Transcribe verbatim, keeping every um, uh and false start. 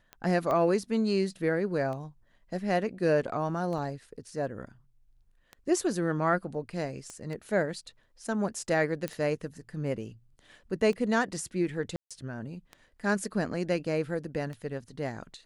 I have always been used very well, have had it good all my life, et cetera. This was a remarkable case, and at first somewhat staggered the faith of the committee, but they could not dispute her testimony. Consequently, they gave her the benefit of the doubt.